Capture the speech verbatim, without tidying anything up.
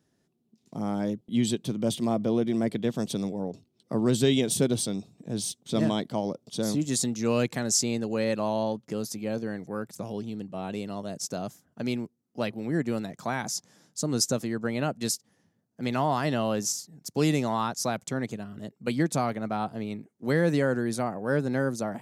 I use it to the best of my ability to make a difference in the world. A resilient citizen, as some yeah. might call it. So. so you just enjoy kind of seeing the way it all goes together and works, the whole human body and all that stuff. I mean, like when we were doing that class, some of the stuff that you're bringing up, just, I mean, all I know is it's bleeding a lot, slap a tourniquet on it. But you're talking about, I mean, where the arteries are, where the nerves are,